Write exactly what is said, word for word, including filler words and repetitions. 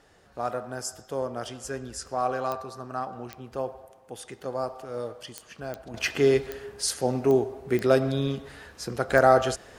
Vláda dnes toto nařízení schválila, to znamená, umožní to poskytovat příslušné půjčky z fondu bydlení. Jsem také rád, že